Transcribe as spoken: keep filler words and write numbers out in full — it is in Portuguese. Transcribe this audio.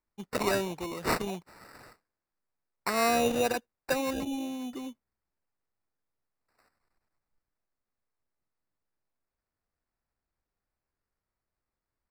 um triângulo, assim. Ai, era tão lindo.